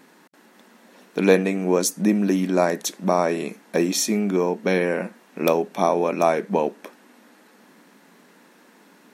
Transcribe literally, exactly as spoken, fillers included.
The landing was dimly lighted by a single bare, low-power light bulb.